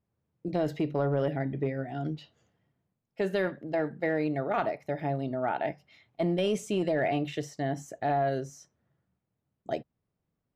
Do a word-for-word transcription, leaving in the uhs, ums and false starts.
those people are really hard to be around because they're they're very neurotic. They're highly neurotic, and they see their anxiousness as like